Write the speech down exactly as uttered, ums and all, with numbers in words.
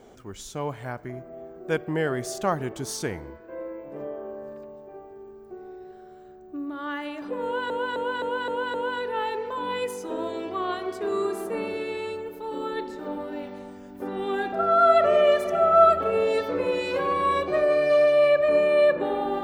were so happy that Mary started to sing. My heart and my soul want to sing for joy, for God is to give me a baby boy.